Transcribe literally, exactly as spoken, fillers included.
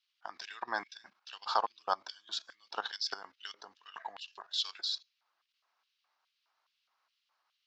Anteriormente, trabajaron durante años en otra agencia de empleo temporal como supervisores.